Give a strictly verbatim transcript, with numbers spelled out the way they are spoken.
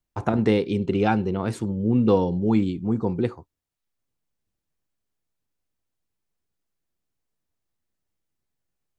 bastante intrigante, ¿no? Es un mundo muy, muy complejo.